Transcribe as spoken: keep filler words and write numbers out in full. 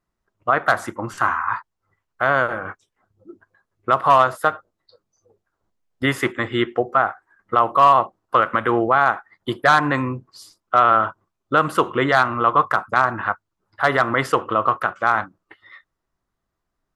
ร้อยแปดสิบองศาเออแล้วพอสักยี่สิบนาทีปุ๊บอะเราก็เปิดมาดูว่าอีกด้านหนึ่งเอ่อเริ่มสุกหรือยังเราก็กลับด้านนะครับถ้ายังไม่สุกเราก็กลับด้าน